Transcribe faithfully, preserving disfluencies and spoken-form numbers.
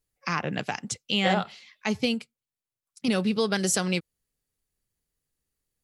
at an event. And yeah. I think, you know, people have been to so many